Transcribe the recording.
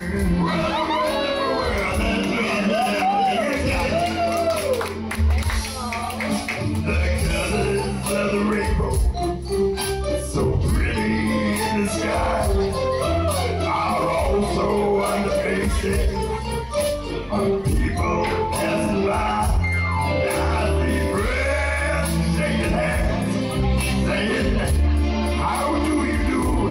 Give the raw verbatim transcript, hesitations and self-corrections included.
People passing by, I see friends shaking hands, saying, how do you do?